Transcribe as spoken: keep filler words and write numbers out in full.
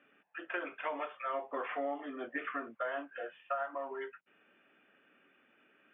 Peter and Thomas now perform in a different band as Symarip.